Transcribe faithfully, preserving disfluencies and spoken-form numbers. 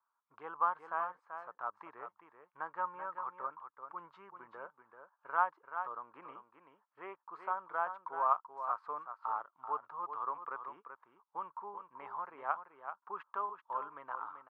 ᱜᱮᱞᱵᱟᱨ ᱥᱟᱭ ᱥᱚᱛᱟᱵᱫᱤ ᱨᱮ ᱱᱟᱜᱟᱢᱤᱭᱟᱹ ᱜᱷᱚᱴᱚᱱ ᱯᱩᱧᱡᱤ ᱵᱤᱸᱰᱟᱹ ᱨᱟᱡᱽ ᱛᱚᱨᱚᱝᱜᱤᱱᱤ ᱨᱮ ᱠᱩᱥᱟᱱ ᱨᱟᱡᱽ ᱠᱚᱣᱟᱜ ᱥᱟᱥᱚᱱ ᱟᱨ ᱵᱳᱫᱽᱫᱷᱚ ᱫᱷᱚᱨᱚᱢ ᱯᱨᱚᱛᱤ ᱩᱱᱠᱩ ᱱᱮᱦᱚᱨ ᱨᱮᱭᱟᱜ ᱯᱩᱥᱴᱟᱹᱣ ᱚᱞ ᱢᱮᱱᱟᱜᱼᱟ।